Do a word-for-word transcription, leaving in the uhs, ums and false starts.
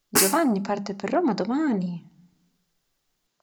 Giovanni parte per Roma domani.